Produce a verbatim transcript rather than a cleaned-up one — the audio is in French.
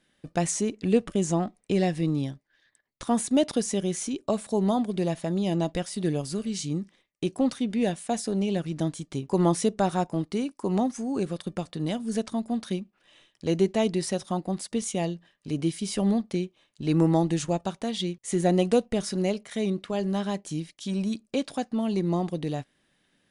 le passé, le présent et l'avenir. Transmettre ces récits offre aux membres de la famille un aperçu de leurs origines et contribue à façonner leur identité. Commencez par raconter comment vous et votre partenaire vous êtes rencontrés, les détails de cette rencontre spéciale, les défis surmontés, les moments de joie partagés. Ces anecdotes personnelles créent une toile narrative qui lie étroitement les membres de la famille.